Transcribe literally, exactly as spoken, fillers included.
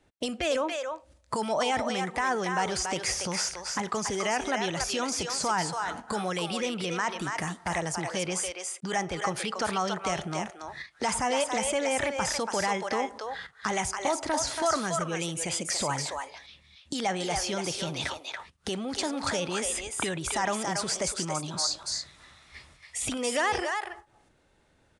Empero, Empero como he argumentado en varios textos, al considerar la violación sexual como la herida emblemática para las mujeres durante el conflicto armado interno, la C B R pasó por alto a las otras formas de violencia sexual y la violación de género, que muchas mujeres priorizaron en sus testimonios. Sin negar